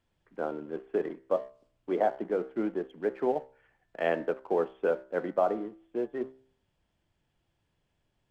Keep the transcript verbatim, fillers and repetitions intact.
done in this city. But we have to go through this ritual, and of course, uh, everybody is, is, is